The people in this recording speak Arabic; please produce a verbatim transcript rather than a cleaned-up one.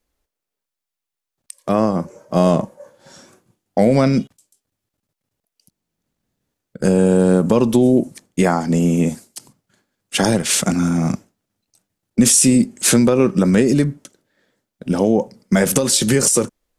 اه اه عموما آه برضو يعني مش عارف انا نفسي فين بالور لما يقلب اللي هو ما يفضلش بيخسر